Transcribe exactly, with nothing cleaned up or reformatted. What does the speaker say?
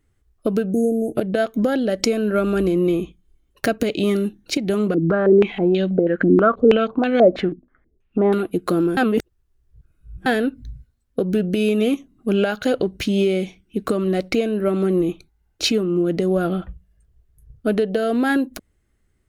Obibinu odok bot latin romo nini, ka pe in ci dong babani aye obedo ka lok maraco meno i kome. Man obibini olokke opye i kom latin romo ni ci omwode woko. Ododo man